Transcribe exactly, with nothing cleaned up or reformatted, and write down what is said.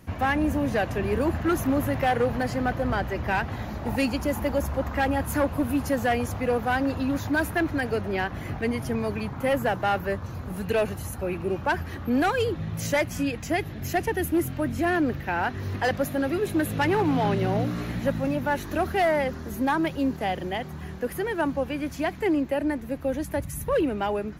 Pani Zuzia, czyli ruch plus muzyka równa się matematyka. Wyjdziecie z tego spotkania całkowicie zainspirowani i już następnego dnia będziecie mogli te zabawy wdrożyć w swoich grupach. No i trzeci, trze, trzecia to jest niespodzianka, ale postanowiłyśmy z panią Monią, że ponieważ trochę znamy internet, to chcemy wam powiedzieć, jak ten internet wykorzystać w swoim małym